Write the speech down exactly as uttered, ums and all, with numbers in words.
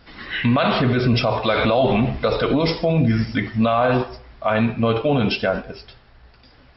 Manche Wissenschaftler glauben, dass der Ursprung dieses Signals ein Neutronenstern ist.